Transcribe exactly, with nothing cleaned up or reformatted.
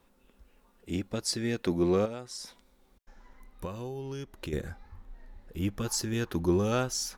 и по цвету глаз, по улыбке и по цвету глаз